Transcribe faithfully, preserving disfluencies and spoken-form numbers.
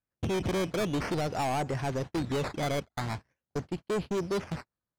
সেইবোৰৰ পৰা বেছিভাগ অহা দেখা যায় পি ভি এছ ইয়াৰত অহা গতিকে সেইবোৰ